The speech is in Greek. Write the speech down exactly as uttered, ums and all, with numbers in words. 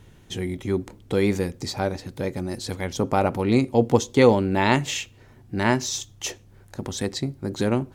Στο YouTube το είδε, της άρεσε, το έκανε. Σε ευχαριστώ πάρα πολύ. Όπως και ο Nash, Nash, κάπως έτσι, δεν ξέρω.